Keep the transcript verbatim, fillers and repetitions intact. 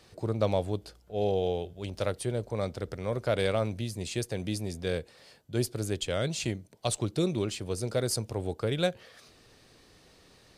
Curând am avut o, o interacțiune cu un antreprenor care era în business și este în business de doisprezece ani și ascultându-l și văzând care sunt provocările,